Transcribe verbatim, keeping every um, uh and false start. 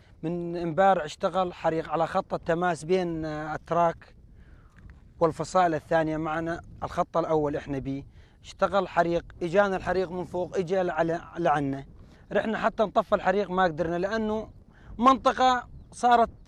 من امبارح اشتغل حريق على خط التماس بين التراك والفصائل الثانية معنا. الخط الأول إحنا بيه اشتغل حريق، إجانا الحريق من فوق، إجا لعنا، رحنا حتى نطفى الحريق ما قدرنا، لأنه منطقة صارت